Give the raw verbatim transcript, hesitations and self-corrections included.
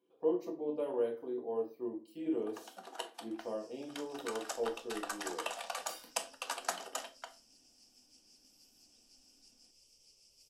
approachable directly or through Kiros, which are angels or culture heroes.